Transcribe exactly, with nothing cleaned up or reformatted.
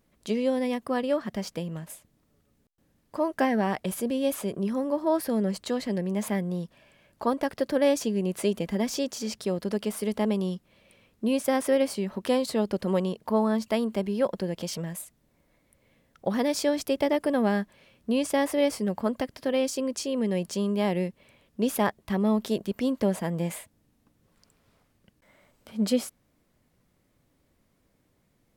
重要な役割を果たしています。今回は エスビーエス 日本語放送の視聴者の皆さんにコンタクトトレーシングについて正しい知識をお届けするためにニューサウスウェル州保健省とともに考案したインタビューをお届けします。お話をしていただくのはニューサウスウェルスのコンタクトトレーシングチームの一員であるリサ・玉置ディピントーさんです。実